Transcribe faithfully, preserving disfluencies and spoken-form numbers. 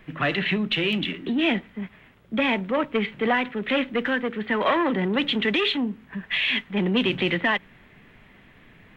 Quite a few changes. Yes. Uh, Dad bought this delightful place because it was so old and rich in tradition. Then immediately decided...